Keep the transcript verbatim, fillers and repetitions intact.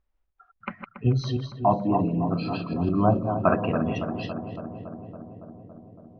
És òbviament no sostenible perquè a més a més